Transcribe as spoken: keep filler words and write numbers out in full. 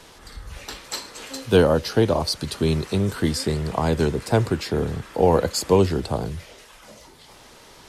There are trade-offs between increasing either the temperature or exposure time.